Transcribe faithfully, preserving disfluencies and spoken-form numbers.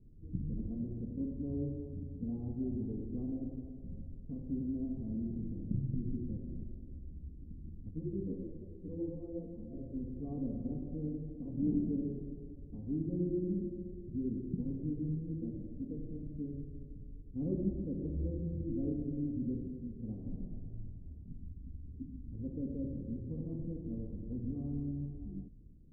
Máme se potlou právě dvou planet, Saturna a Jupiter. A to jsou to astronomové, které jsou skládat grafy, tabulky a vyjdejí, že jejich porozumění tak v skutečnosti narodí se poslední velký židovský král. A za této informace, této poznání